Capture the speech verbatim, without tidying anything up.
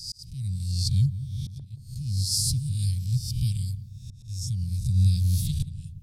Bara, så läget bara. Samarbetet när vi fick